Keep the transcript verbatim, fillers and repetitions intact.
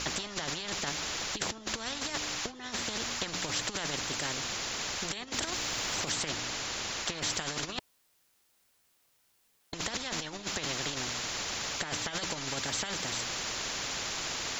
la tienda abierta y junto a ella un ángel en postura vertical. Dentro, José, que está durmiendo en la indumentaria de un peregrino, calzado con botas altas.